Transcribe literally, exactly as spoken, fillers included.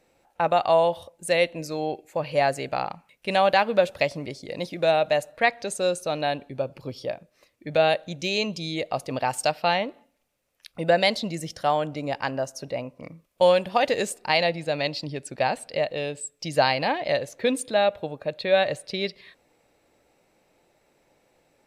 aber auch selten so vorhersehbar. Genau darüber sprechen wir hier. Nicht über Best Practices, sondern über Brüche. Über Ideen, die aus dem Raster fallen. Über Menschen, die sich trauen, Dinge anders zu denken. Und heute ist einer dieser Menschen hier zu Gast. Er ist Designer, er ist Künstler, Provokateur, Ästhet.